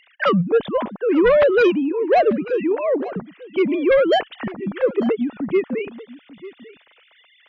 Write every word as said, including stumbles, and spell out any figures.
So you are a lady or rather because you are one. Give me your left hand and you'll commit you forgive me.